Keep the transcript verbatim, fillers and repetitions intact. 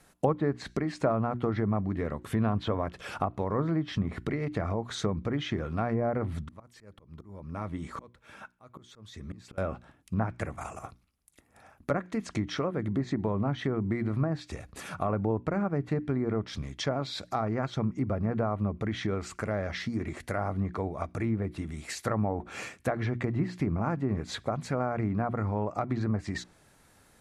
Otec pristal na to, že ma bude rok financovať a po rozličných prieťahoch som prišiel na jar v dvadsiatom druhom na východ, ako som si myslel, natrvalo. Praktický človek by si bol našiel byt v meste, ale bol práve teplý ročný čas a ja som iba nedávno prišiel z kraja šírich trávnikov a prívetivých stromov, takže keď istý mládenec v kancelárii navrhol, aby sme si